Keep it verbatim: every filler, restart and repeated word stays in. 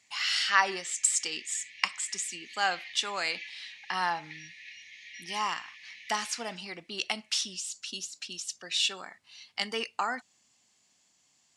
highest states, ecstasy, love, joy. Um, yeah, that's what I'm here to be. And peace, peace, peace for sure. And they are